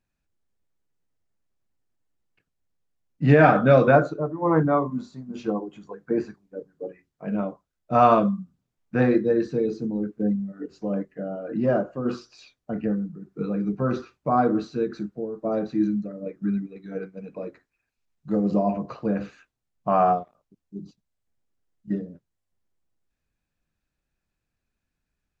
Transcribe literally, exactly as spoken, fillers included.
Yeah, no, that's everyone I know who's seen the show, which is like basically everybody I know. Um, they they say a similar thing where it's like, uh, yeah, first I can't remember, but like the first five or six or four or five seasons are like really really good, and then it like goes off a cliff. Uh, it's, yeah,